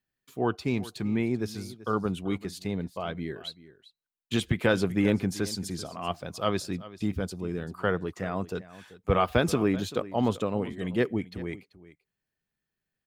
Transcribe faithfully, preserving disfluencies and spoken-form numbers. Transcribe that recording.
four teams, to me, this is Urban's weakest team in five years. Just because of the inconsistencies on offense. Obviously, defensively, they're incredibly talented, but offensively, you just almost don't know what you're going to get week to week.